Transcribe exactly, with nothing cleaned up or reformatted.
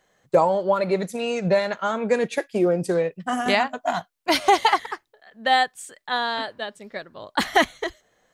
don't want to give it to me, then I'm going to trick you into it. Yeah. That? that's, uh, that's incredible.